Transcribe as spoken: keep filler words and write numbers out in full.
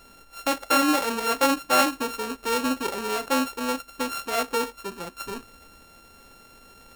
Extreme Ernährungsweisen sind gegen die Ernährungsindustrie schwer durchzusetzen.